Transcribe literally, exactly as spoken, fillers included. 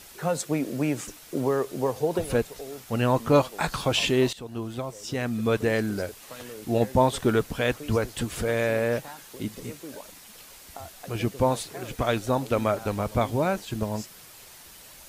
En fait, on est encore accroché sur nos anciens modèles où on pense que le prêtre doit tout faire. Et, et, moi, je pense, par exemple, dans ma, dans ma paroisse, je me rends